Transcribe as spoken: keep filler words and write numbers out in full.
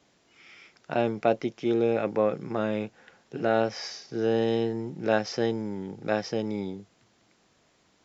I am particular about my Lasagne